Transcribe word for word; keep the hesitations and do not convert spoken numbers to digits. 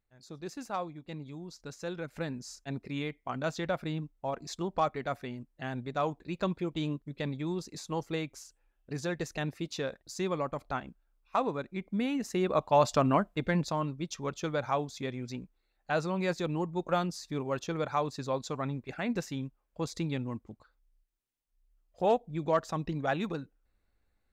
And so this is how you can use the cell reference and create pandas data frame or snowpark data frame. And without recomputing, you can use Snowflake's result scan feature, save a lot of time. However, it may save a cost or not, depends on which virtual warehouse you are using. As long as your notebook runs, your virtual warehouse is also running behind the scene, hosting your notebook. Hope you got something valuable